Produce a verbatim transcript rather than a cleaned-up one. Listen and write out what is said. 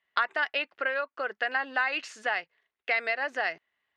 आतां एक प्रयोग करतना लायट्स जाय, कॅमेरा जाय.